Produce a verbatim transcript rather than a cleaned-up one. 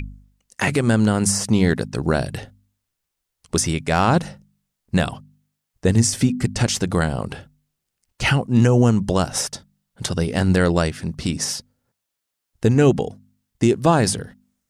Agamemnon sneered at the red. Was he a god? No. Then his feet could touch the ground. Count no one blessed until they end their life in peace. The noble, the advisor,